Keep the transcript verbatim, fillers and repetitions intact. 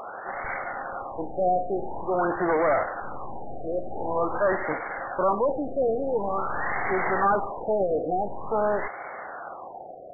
In fact, it's going to the left. It's in rotation. What I'm looking for here is a nice curve, nice curve.